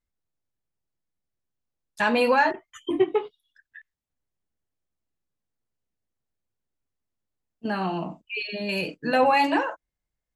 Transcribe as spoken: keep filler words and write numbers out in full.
A mí igual. No. Eh, lo bueno.